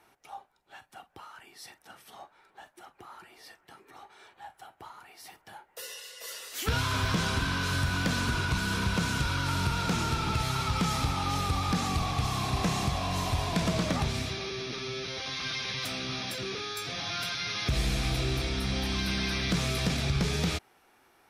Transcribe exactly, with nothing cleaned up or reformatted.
floor, let the bodies hit the floor, let the bodies hit the floor, let the bodies hit the floor.